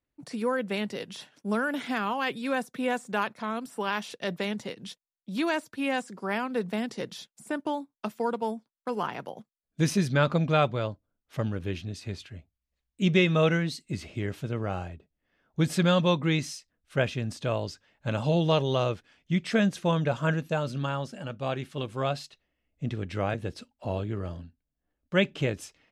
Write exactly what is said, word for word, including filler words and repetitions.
to your advantage. Learn how at usps.com slash advantage. U S P S Ground Advantage. Simple, affordable, reliable. This is Malcolm Gladwell from Revisionist History. eBay Motors is here for the ride. With some elbow grease, fresh installs, and a whole lot of love, you transformed one hundred thousand miles and a body full of rust into a drive that's all your own. Brake kits,